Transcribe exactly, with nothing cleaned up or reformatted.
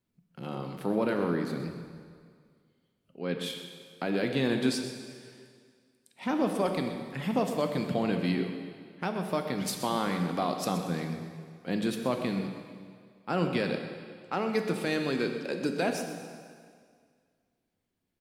um, for whatever reason. Which, I, again, it just have a fucking have a fucking point of view, have a fucking spine about something, and just fucking. I don't get it. I don't get the family that, that that's.